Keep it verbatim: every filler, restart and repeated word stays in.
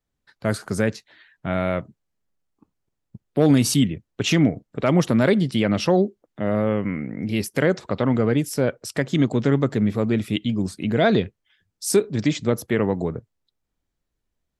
так сказать, в полной силе. Почему? Потому что на Reddit я нашел, есть тред, в котором говорится, с какими квотербеками Philadelphia Eagles играли с две тысячи двадцать первого года.